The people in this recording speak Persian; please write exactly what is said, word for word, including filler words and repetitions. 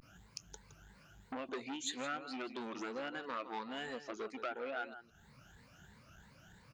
ما به هیچ رمز یا دور زدن موانع حفاظتی برای